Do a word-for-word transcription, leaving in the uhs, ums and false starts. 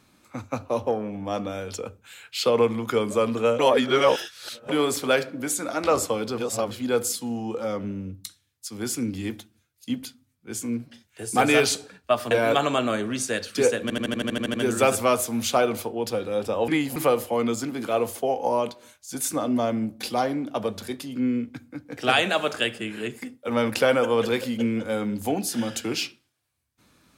Oh Mann, Alter. Shoutout Luca und Sandra. Oh, Ihnen ist vielleicht ein bisschen anders heute, was es wieder zu, ähm, zu wissen gibt. Gibt, Wissen. Das Mann, der Satz war von der, der, mach nochmal neu, Reset. Reset. Der, der Satz war zum Scheitern verurteilt, Alter. Auf jeden Fall, Freunde, sind wir gerade vor Ort, sitzen an meinem kleinen, aber dreckigen... Klein, aber dreckig, richtig? An meinem kleinen, aber dreckigen ähm, Wohnzimmertisch.